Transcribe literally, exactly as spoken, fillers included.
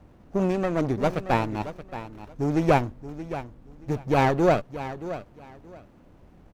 พรุ่งนี้มันวันหยุดราชการนะรู้หรือยังรู้หรือยังหยุดยาวด้วยยาวด้วย